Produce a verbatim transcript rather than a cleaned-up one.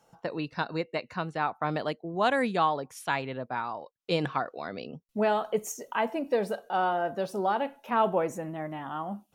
that we co- with that comes out from it. Like, what are y'all excited about in Heartwarming? Well, it's I think there's uh there's a lot of cowboys in there now.